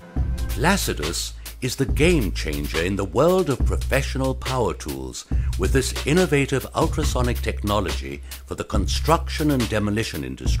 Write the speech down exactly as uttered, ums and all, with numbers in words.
Lacidus is the game changer in the world of professional power tools with this innovative ultrasonic technology for the construction and demolition industry.